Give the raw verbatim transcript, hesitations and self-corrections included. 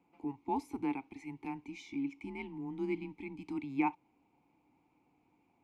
composta da rappresentanti scelti nel mondo dell'imprenditoria.